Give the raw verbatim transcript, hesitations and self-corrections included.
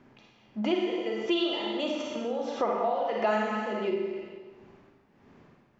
This is the scene I miss most from all the gun salute.